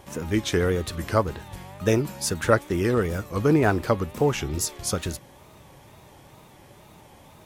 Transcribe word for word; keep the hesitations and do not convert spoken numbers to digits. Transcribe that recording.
of each area to be covered. Then subtract the area of any uncovered portions, such as